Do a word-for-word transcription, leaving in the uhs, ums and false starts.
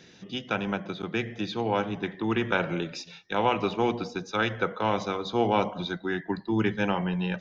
Gita nimetas objekti sooarhitektuuri pärliks ja avaldas lootust, et see aitab kaasa soovaatluse kui kultuurifenomeni